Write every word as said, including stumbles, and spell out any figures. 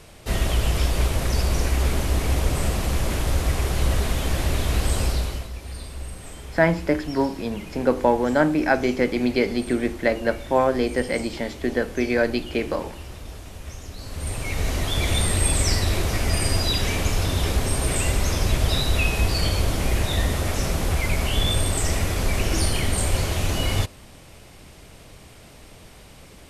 Science textbooks in Singapore will not be updated immediately to reflect the four latest additions to the periodic table.